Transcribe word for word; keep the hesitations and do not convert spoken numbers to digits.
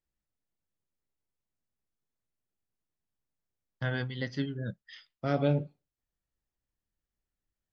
Ha, ben milleti bile. Ha, ben